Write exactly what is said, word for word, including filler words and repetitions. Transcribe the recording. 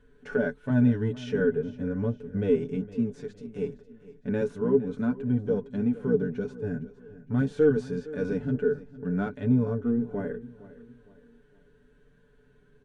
track finally reached Sheridan in the month of May eighteen sixty-eight, and as the road was not to be built any further just then, my services as a hunter were not any longer required.